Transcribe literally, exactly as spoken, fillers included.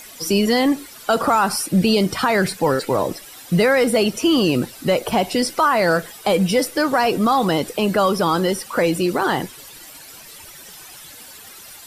season across the entire sports world. There is a team that catches fire at just the right moment and goes on this crazy run.